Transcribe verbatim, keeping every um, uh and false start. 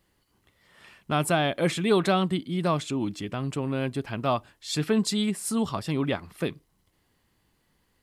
那在二十六章第一到十五节当中呢，就谈到十分之一似乎好像有两份。